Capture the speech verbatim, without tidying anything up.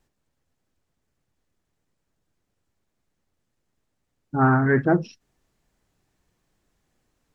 À, rồi chắc